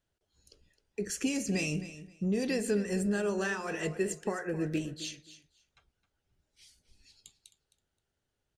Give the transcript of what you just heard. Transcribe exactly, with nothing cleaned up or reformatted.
Excuse me, nudism is not allowed at this part of the beach.